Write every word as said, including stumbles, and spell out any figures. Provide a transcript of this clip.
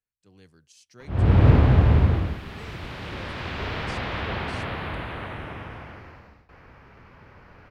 delivered straight to